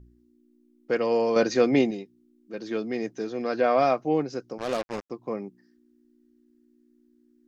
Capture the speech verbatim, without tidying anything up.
pero versión mini, versión mini, entonces uno allá va, pum, se toma la foto con,